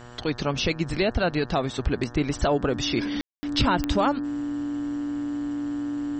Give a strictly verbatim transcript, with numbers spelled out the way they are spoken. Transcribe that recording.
თქვით, რომ შეგიძლიათ რადიო თავისუფლების დილის საუბრებში ჩართვა.